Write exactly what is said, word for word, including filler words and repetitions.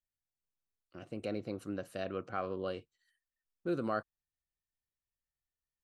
I think anything from the Fed would probably move the market.